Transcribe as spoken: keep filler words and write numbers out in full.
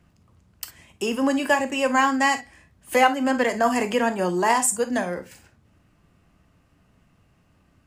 Even when you got to be around that family member that know how to get on your last good nerve.